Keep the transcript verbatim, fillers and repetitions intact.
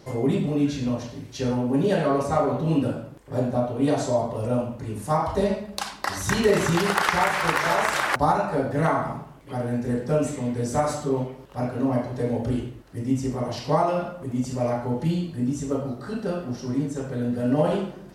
Făurit bunicii noștri, ce România ne-a lăsat rotundă, avem datoria să o apărăm prin fapte, zi de zi, ceas de ceas, parcă grama care ne îndreptăm spre un dezastru, parcă nu mai putem opri. Gândiți-vă la școală, gândiți-vă la copii, gândiți-vă cu câtă ușurință pe lângă noi